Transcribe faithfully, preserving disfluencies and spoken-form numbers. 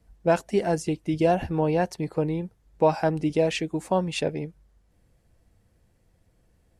وقتی از یکدیگر حمایت میکنیم با همدیگر شکوفا میشویم.